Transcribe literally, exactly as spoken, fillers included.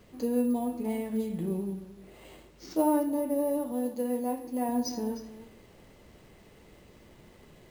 de mon clair et doux. Sonne l'heure de la classe.